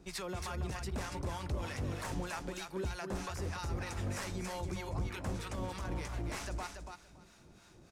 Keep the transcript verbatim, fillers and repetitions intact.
Inició la máquina, chequeamos controles. Como en la película, la tumba se abre. Seguimos vivos aunque el pulso no marque. Esta pasta